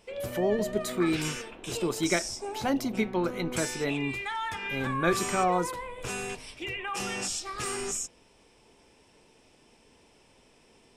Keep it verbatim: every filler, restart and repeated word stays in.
falls between the stores. So you get plenty of people interested in in motor cars.